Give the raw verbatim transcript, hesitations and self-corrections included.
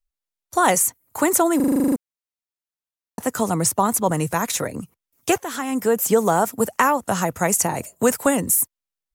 Plus, Quince only ethical and responsible manufacturing. Get the high-end goods you'll love without the high price tag with Quince.